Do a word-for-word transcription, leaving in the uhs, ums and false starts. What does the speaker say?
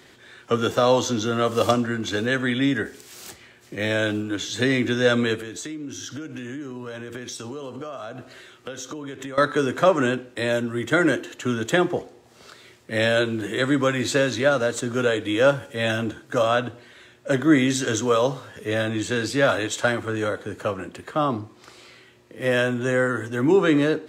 of the thousands and of the hundreds and every leader, and saying to them, if it seems good to you and if it's the will of God, let's go get the Ark of the Covenant and return it to the temple. And everybody says, yeah, that's a good idea. And God agrees as well. And he says, yeah, it's time for the Ark of the Covenant to come. And they're they're moving it,